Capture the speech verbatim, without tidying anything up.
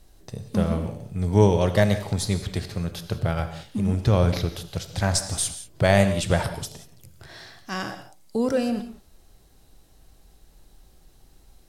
Одоо нөгөө органик хүнсний бүтээгдэхүүнүүд дотор байгаа энэ үнэтэй ойлууд дотор транс тос байна гэж байхгүй шүү дээ. А өөрөө юм